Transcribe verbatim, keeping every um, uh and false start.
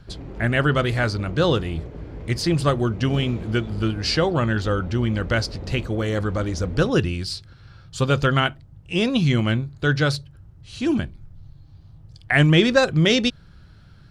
and everybody has an ability, it seems like we're doing, the, the showrunners are doing their best to take away everybody's abilities so that they're not inhuman, they're just human. And maybe that, maybe